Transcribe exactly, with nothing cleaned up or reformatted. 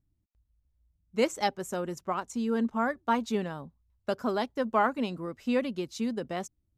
This episode is brought to you in part by Juno, the collective bargaining group here to get you the best